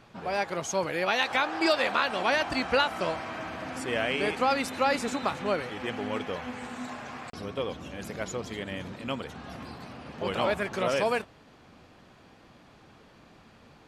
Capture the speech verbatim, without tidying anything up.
Vaya crossover, ¿eh? Vaya cambio de mano, vaya triplazo. Sí, ahí. De Travis Trice es un más nueve. Y tiempo muerto. Sobre todo, en este caso siguen en, en hombre. Otra bueno, vez el crossover.